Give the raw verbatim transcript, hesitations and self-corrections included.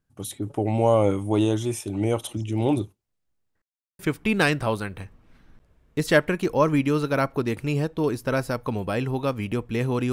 Parce que pour moi, euh, voyager, c'est le meilleur truc du monde. Fifty nine thousand है। इस chapter की और videos अगर आपको देखनी है तो इस तरह से आपका मोबाइल होगा, वीडियो प्ले हो रही